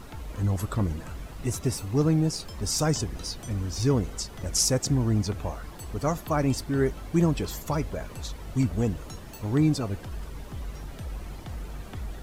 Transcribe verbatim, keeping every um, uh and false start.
and overcoming them. It's this willingness, decisiveness, and resilience that sets Marines apart. With our fighting spirit, we don't just fight battles, we win them. Marines are the